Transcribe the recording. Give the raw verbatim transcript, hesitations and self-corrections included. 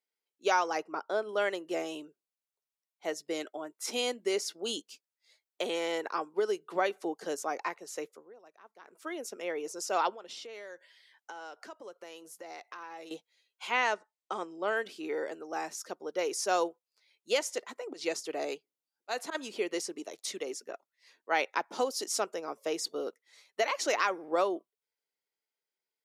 Y'all, like, my unlearning game has been on ten this week. And I'm really grateful because, like, I can say for real, like, I've gotten free in some areas. And so I want to share a couple of things that I have unlearned here in the last couple of days. So yesterday, I think it was yesterday, by the time you hear this, it'll be like two days ago, right? I posted something on Facebook that actually I wrote